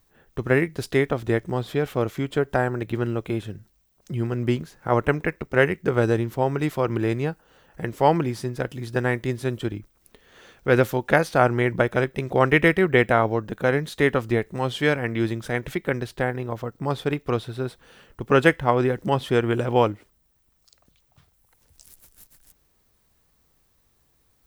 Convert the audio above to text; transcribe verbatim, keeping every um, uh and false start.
to predict the state of the atmosphere for a future time and a given location. Human beings have attempted to predict the weather informally for millennia and formally since at least the nineteenth century. Weather forecasts are made by collecting quantitative data about the current state of the atmosphere and using scientific understanding of atmospheric processes to project how the atmosphere will evolve.